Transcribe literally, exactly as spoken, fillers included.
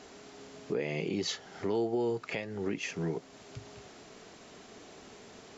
Where IS Lower Kent Ridge Road